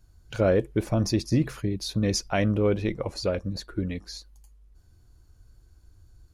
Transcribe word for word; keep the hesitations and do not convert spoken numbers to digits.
Streit befand sich Siegfried zunächst eindeutig auf Seiten des Königs.